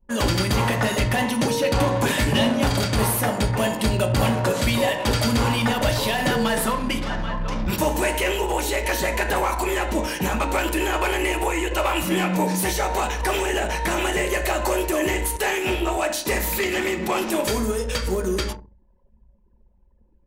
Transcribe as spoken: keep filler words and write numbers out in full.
Mwenikatale kanji mushetupe Nanya kupesa mbupantunga panka Bila tukunuli na bashala mazombi Mpopweke ngubo sheka sheka tawa kumyapo Namba pantu naba na nebo iyo taba mfunyapo Seshapa kamwela kamaleja kakonto Next time unga watch the film mi ponto Ulwe, ulwe